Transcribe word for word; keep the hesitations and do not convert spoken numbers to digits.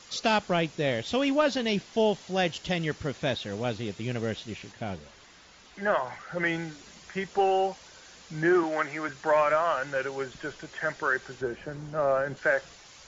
Stop right there. So he wasn't a full-fledged tenure professor, was he, at the University of Chicago? No. I mean, people knew when he was brought on that it was just a temporary position. Uh, in fact,